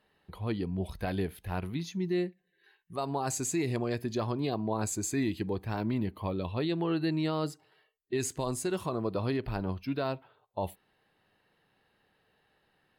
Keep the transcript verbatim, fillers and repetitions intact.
های مختلف ترویج میده و مؤسسه حمایت جهانی هم مؤسسه‌ای که با تأمین کالاهای مورد نیاز اسپانسر خانواده‌های پناهجو در آف